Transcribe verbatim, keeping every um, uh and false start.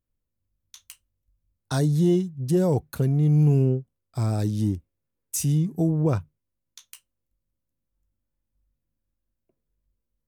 Ayé jẹ́ ọ̀kan nínú ààyè tí ó wà.